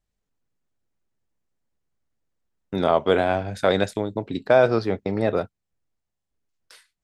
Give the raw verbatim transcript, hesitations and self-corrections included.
No, pero esa vaina es muy complicada, socio, qué mierda.